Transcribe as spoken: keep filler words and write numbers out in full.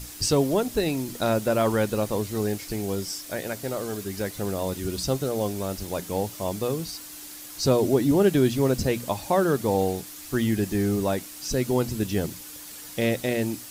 So one thing uh, that I read that I thought was really interesting was, and I cannot remember the exact terminology, but it's something along the lines of like goal combos. So what you want to do is you want to take a harder goal for you to do, like say go into the gym, and, and